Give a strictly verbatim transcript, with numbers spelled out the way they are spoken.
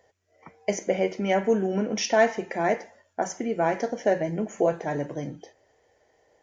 Es behält mehr Volumen und Steifigkeit, was für die weitere Verwendung Vorteile bringt.